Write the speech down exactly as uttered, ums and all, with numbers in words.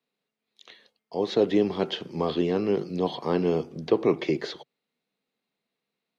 Außerdem hat Marianne noch eine Doppelkeksrolle.